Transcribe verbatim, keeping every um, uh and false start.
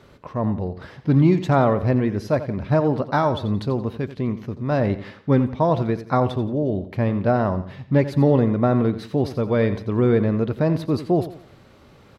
crumble. The new tower of Henry the Second held out until the fifteenth of May, when part of its outer wall came down. Next morning the Mamluks forced their way into the ruin, and the defence was forced